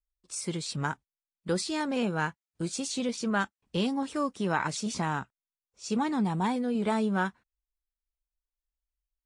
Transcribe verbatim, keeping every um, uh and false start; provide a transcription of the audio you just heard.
位置する島。ロシア名は、ウシシル島、英語表記はアシシャー。島の名前の由来は、